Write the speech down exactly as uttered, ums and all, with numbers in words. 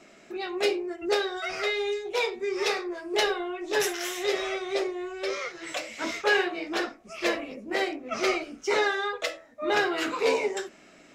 Opowiem o historii z mojego życia. Mały pies